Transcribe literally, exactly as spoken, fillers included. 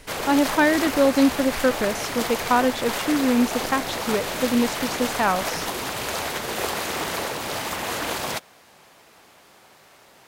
I have hired a building for the purpose, with a cottage of two rooms attached to it for the mistress's house.